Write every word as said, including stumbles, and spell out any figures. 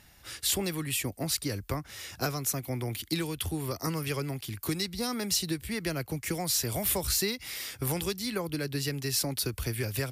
Son évolution en ski alpin. À vingt-cinq ans donc, il retrouve un environnement qu'il connaît bien, même si depuis, eh bien, la concurrence s'est renforcée. Vendredi, lors de la deuxième descente prévue à Verbier,